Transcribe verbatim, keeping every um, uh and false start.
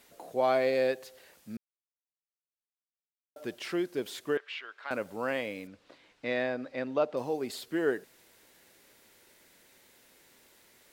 quiet, the truth of Scripture kind of reign, and, and let the Holy Spirit